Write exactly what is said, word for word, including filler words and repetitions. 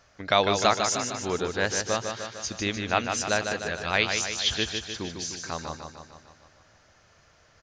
Im Gau Sachsen wurde Vesper zudem Landesleiter der Reichsschrifttumskammer.